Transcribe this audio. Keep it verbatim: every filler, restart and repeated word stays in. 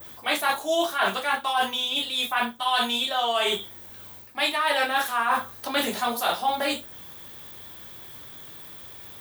ไม่สักครู่ค่ะต้องการตอนนี้รีฟันตอนนี้เลยไม่ได้แล้วนะคะทำไมถึงทำความสะอาดห้องได้